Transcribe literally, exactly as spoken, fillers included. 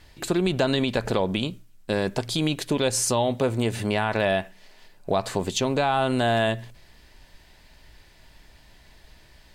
Którymi danymi tak robi? Takimi, które są pewnie w miarę łatwo wyciągalne,